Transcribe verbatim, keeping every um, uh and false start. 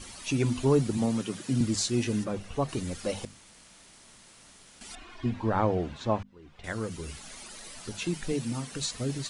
She employed the moment of indecision by plucking at the hair. He growled softly, terribly, but she paid not the slightest